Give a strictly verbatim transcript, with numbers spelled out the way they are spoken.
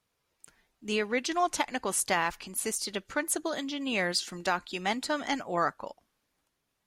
The original technical staff consisted of principal engineers from Documentum and Oracle.